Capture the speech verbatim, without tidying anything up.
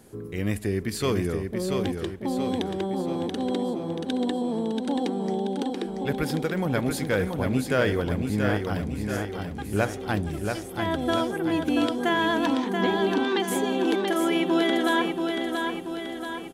En este episodio, en este episodio, en este episodio, episodio, episodio, les presentaremos la música de Juanita y Valentina Áñez. Las Áñez, las Áñez. Dormidita, denle un besito y vuelva, y vuelva, y vuelva.